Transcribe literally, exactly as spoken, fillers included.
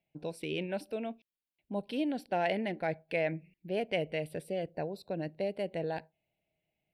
tosi innostunut. Mua kiinnostaa ennen kaikkea V T T:ssä se, että uskon, että V T T:llä